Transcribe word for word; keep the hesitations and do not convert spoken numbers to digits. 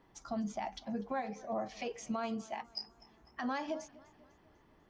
concept of a growth or a fixed mindset. And I have